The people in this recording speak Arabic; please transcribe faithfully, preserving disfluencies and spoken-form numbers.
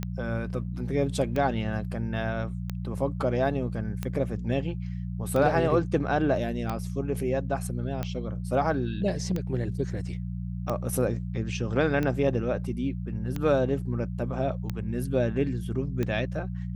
آه طب انت كده بتشجعني. انا كان آه، كنت بفكر يعني، وكان الفكره في دماغي، لا وصراحه انا يا ريت. قلت مقلق يعني، العصفور اللي في اليد ده احسن من مية على الشجره صراحه. ال... لا سيبك من الفكره دي. آه، أصل الشغلانه اللي انا فيها دلوقتي دي بالنسبه لمرتبها وبالنسبه للظروف بتاعتها